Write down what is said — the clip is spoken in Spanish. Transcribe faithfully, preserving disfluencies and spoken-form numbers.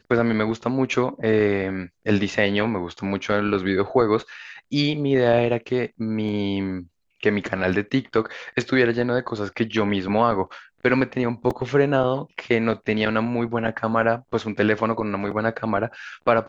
Pues a mí me gusta mucho em, el diseño, me gusta mucho los videojuegos y mi idea era que mi, que mi canal de TikTok estuviera lleno de cosas que yo mismo hago, pero me tenía un poco frenado que no tenía una muy buena cámara, pues un teléfono con una muy buena cámara para